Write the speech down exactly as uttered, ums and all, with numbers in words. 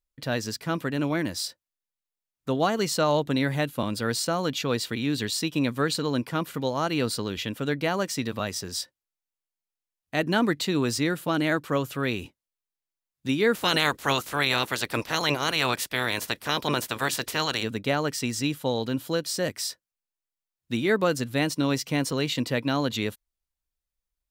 prioritizes comfort and awareness. The Wiley Saw open-ear headphones are a solid choice for users seeking a versatile and comfortable audio solution for their Galaxy devices. At number two is Earfun Air Pro three. The Earfun Air Pro three offers a compelling audio experience that complements the versatility of the Galaxy Z Fold and Flip six. The earbud's advanced noise cancellation technology